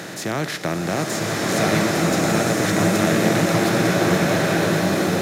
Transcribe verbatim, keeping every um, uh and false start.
Sozialstandards seien integraler Bestandteil der Einkaufspolitik.